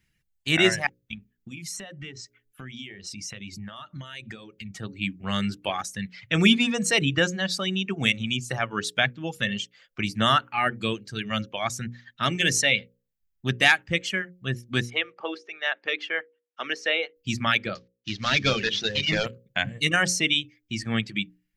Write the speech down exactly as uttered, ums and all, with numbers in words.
It All is right. happening. We've said this for years. He said he's not my GOAT until he runs Boston. And we've even said he doesn't necessarily need to win. He needs to have a respectable finish, but he's not our GOAT until he runs Boston. I'm going to say it. With that picture, with, with him posting that picture, I'm going to say it. He's my GOAT. He's my GOAT. In, in our city, he's going to be